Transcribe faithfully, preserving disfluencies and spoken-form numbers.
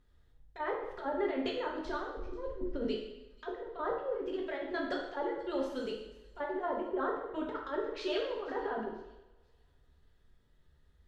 Paris corner అంటే నాకు చాలా చిరాకు వస్తుంది. అక్కడ పార్కింగ్ వెతికే ప్రయత్నంతో తలనొప్పి వస్తుంది. పైగా అది రాత్రిపూట అంత క్షేమం కూడా కాదు.